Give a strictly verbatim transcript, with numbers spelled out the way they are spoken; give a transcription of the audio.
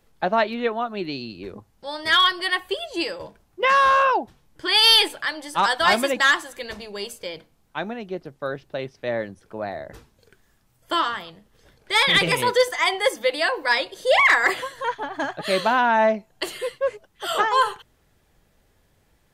I thought you didn't want me to eat you. Well, now I'm gonna feed you. No! Please! I'm just, uh, otherwise I'm gonna, this mass is gonna be wasted. I'm gonna get to first place fair and square. Fine. Then I guess I'll just end this video right here. Okay, bye. Bye.